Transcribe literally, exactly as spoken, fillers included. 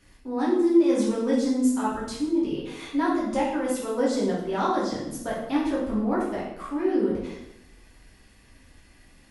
London is religion's opportunity, not the decorous religion of theologians, but anthropomorphic, crude,